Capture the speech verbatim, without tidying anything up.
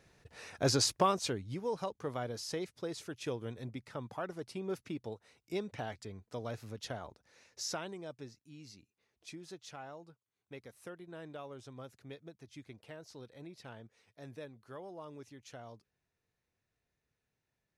As a sponsor, you will help provide a safe place for children and become part of a team of people impacting the life of a child. Signing up is easy. Choose a child, make a thirty-nine dollars a month commitment that you can cancel at any time, and then grow along with your child.